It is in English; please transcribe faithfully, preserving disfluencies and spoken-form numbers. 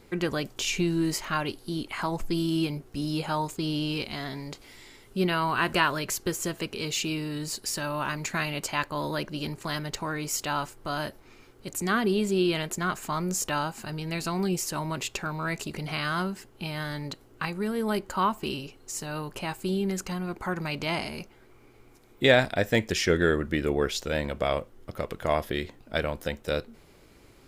to like choose how to eat healthy and be healthy. And, you know, I've got like specific issues, so I'm trying to tackle like the inflammatory stuff, but it's not easy and it's not fun stuff. I mean, there's only so much turmeric you can have, and I really like coffee, so caffeine is kind of a part of my day. Yeah, I think the sugar would be the worst thing about a cup of coffee. I don't think that